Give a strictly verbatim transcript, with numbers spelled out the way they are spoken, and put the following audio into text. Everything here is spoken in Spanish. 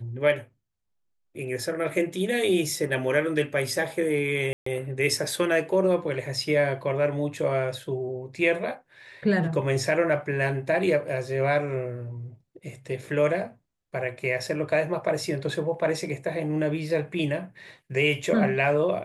Bueno, ingresaron a Argentina y se enamoraron del paisaje de, de esa zona de Córdoba porque les hacía acordar mucho a su tierra y Claro. comenzaron a plantar y a, a llevar este, flora para que hacerlo cada vez más parecido. Entonces vos parece que estás en una villa alpina, de hecho al Mm. lado